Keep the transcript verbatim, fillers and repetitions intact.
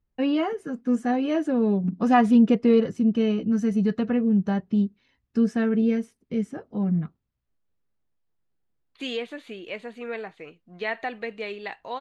¿Sabías o tú sabías o, o sea, sin que te, hubiera- sin que, no sé, si yo te pregunto a ti, ¿tú sabrías eso o no? Sí, esa sí, esa sí me la sé. Ya tal vez de ahí la